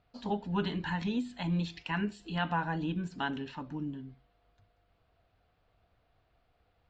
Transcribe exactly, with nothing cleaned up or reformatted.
Ausdruck wurde in Paris ein nicht ganz ehrbarer Lebenswandel verbunden.